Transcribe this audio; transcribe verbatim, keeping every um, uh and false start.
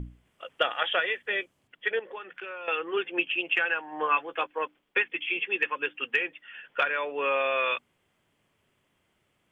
Da, așa este. Ținem cont că în ultimii cinci ani am avut aproape peste cinci mii de fapt de studenți care au uh,